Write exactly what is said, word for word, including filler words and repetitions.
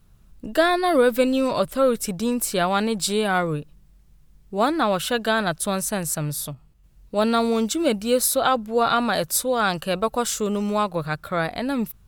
Ghana Revenue Authority din tiawa ne G R A. Wɔn na wɔhwɛ Ghana to nsɛnsɛm so. Wɔnam wɔn dwumadie so aboa ama ɛto a anka ɛbɛkɔ hwee no mu agɔ kakra ɛnam